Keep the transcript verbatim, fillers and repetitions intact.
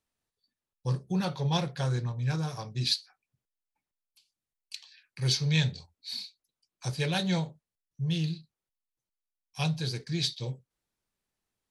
por una comarca denominada Ambista. Resumiendo, hacia el año mil antes de Cristo,